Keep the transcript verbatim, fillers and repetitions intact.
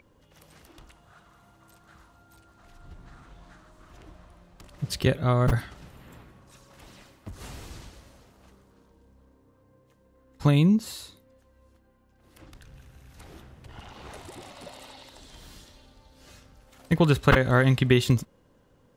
Let's get our planes. I think we'll just play our incubation